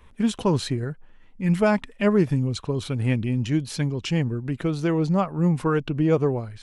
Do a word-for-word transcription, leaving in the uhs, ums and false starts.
It is close here. In fact, everything was close and handy in Jude's single chamber because there was not room for it to be otherwise.